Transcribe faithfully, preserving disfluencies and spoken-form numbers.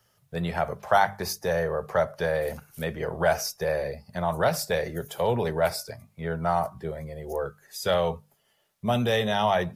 Then you have a practice day or a prep day, maybe a rest day. And on rest day, you're totally resting. You're not doing any work. So Monday now, I